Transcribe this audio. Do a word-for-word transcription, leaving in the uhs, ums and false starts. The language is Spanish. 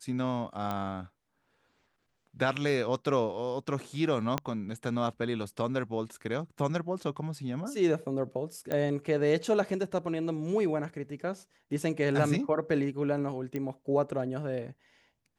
sino a darle otro, otro giro, ¿no? Con esta nueva peli, los Thunderbolts, creo. ¿Thunderbolts o cómo se llama? Sí, The Thunderbolts, en que de hecho la gente está poniendo muy buenas críticas. Dicen que es ¿Ah, la sí? mejor película en los últimos cuatro años de,